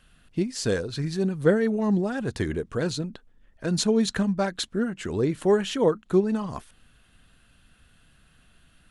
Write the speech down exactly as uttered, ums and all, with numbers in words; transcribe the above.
He says he's in a very warm latitude at present, and so he's come back spiritually for a short cooling off.